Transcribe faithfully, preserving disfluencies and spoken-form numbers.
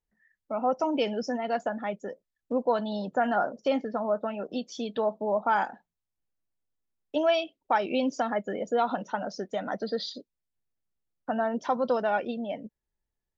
然后重点就是那个生孩子，如果你真的现实生活中有一妻多夫的话，因为怀孕生孩子也是要很长的时间嘛，就是是可能差不多的一年